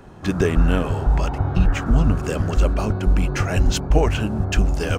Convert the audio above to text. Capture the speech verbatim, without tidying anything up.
did they know but each one of them was about to be transported to their